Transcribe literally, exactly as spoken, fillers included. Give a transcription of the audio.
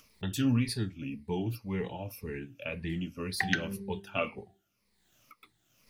Until recently, both were offered at the University of Otago.